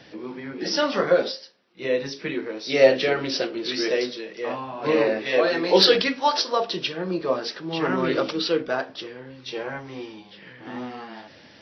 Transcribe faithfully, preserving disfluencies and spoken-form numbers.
It will be. It sounds rehearsed. Yeah, it is pretty rehearsed. Yeah, Jeremy sent me a script. We stage it, yeah. Oh, yeah. yeah. Oh, yeah also, give lots of love to Jeremy, guys. Come on, like, I feel so bad, Jeremy. Jeremy. Jeremy.